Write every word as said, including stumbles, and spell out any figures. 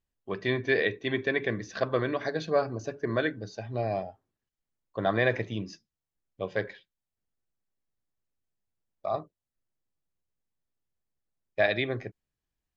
والتيم الت- التيم التاني كان بيستخبى منه حاجه شبه مساكة الملك، بس احنا كنا عاملينها كتيمز، لو فاكر. صح. تقريبا كده.